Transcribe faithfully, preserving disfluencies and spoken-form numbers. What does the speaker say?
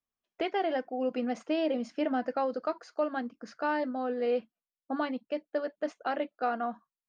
Tederile kuulub investeerimisfirmade kaudu kaks kolmandikku SkyMalli omanikettevõttest Arricano.